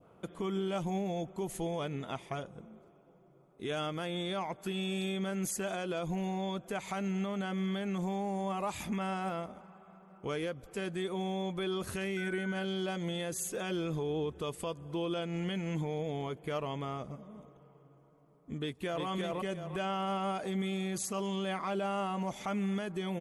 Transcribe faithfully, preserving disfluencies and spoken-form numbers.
كن له كفوا أحد، يا من يعطي من سأله تحننا منه ورحمة، ويبتدئ بالخير من لم يسأله تفضلا منه وكرما. بكرمك الدائم صل على محمد